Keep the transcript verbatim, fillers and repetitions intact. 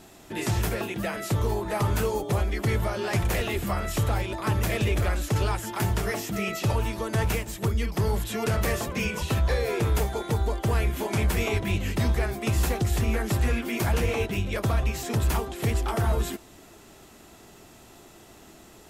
This belly dance, go down low on the river like elephant. Style and elegance, class and prestige. All you gonna get when you groove to the best beach. Hey, wine for me baby. You can be sexy and still be a lady. Your body suits outfits arouse me.